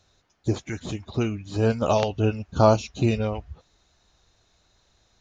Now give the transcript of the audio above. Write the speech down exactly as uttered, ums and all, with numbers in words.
Districts include Zen, Alden, Koshkeno.